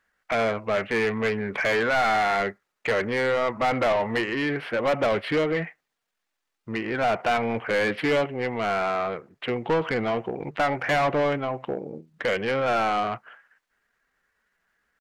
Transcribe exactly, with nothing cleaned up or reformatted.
Ờ, bởi vì mình thấy là, kiểu như, ban đầu Mỹ sẽ bắt đầu trước ấy. Mỹ là tăng thuế trước nhưng mà Trung Quốc thì nó cũng tăng theo thôi, nó cũng, kiểu như là